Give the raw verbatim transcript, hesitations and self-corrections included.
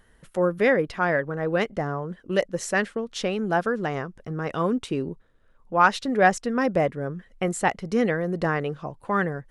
for very tired when I went down, lit the central chain lever lamp and my own too, washed and dressed in my bedroom, and sat to dinner in the dining hall corner.